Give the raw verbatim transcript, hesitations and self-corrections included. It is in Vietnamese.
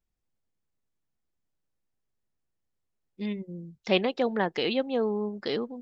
Ừ. Thì nói chung là kiểu giống như kiểu